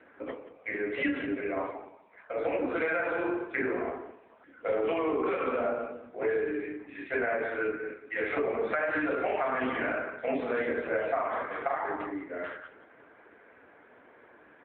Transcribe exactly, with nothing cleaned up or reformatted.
呃，给的基础非常好。呃，从五十年代初这种啊，呃，作为我个人呢，我也现在是也是我们山西的中华的一员，同时呢也是在上海的大学里边。